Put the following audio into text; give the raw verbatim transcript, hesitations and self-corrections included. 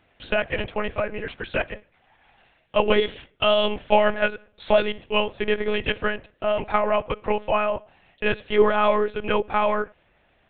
second and twenty-five meters per second. A wave um, form has slightly, well, significantly different um, power output profile. It has fewer hours of no power